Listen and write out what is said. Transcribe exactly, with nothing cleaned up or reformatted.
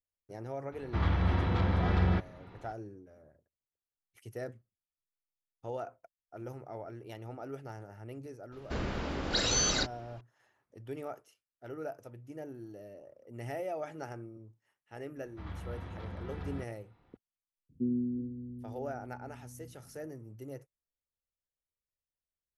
يعني هو الراجل اللي بتاع ال- بتاع ال- الكتاب، هو قال لهم، او قال يعني هم قالوا احنا هن- هننجز، قالوا له قالوا له طب ادونا ادوني وقتي. قالوا له لا، طب ادينا ال- النهاية واحنا هن هنملى ال- شوية الحاجات. قال لهم دي النهاية. فهو انا انا حسيت شخصيا ان الدنيا